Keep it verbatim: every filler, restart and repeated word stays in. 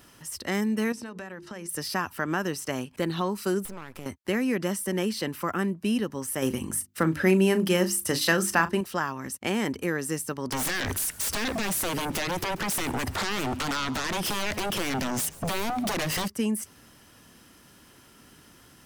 And there's no better place to shop for Mother's Day than Whole Foods Market. They're your destination for unbeatable savings. From premium gifts to show-stopping flowers and irresistible desserts. Start by saving thirty-three percent with Prime on all body care and candles. Then get a fifteen...